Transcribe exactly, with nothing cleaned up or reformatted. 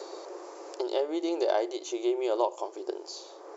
in everything that I did she gave me a lot of confidence